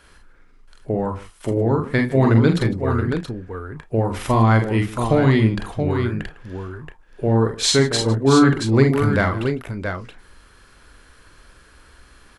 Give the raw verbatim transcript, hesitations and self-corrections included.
Or four, an ornamental, an ornamental word. Or five, or a five, coined, coined word. Or six, or a word lengthened out. Lengthened out.